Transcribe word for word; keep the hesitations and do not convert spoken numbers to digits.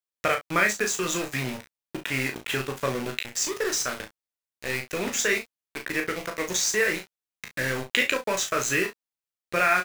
para mais pessoas ouvirem o que, o que eu tô falando aqui, se interessarem. É, então, não sei, eu queria perguntar para você aí, é, o que que eu posso fazer para